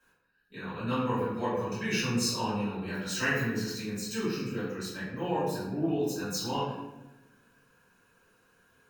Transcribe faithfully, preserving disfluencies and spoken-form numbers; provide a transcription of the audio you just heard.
you know, a number of important contributions on, you know, we have to strengthen existing institutions, we have to respect norms and rules and so on.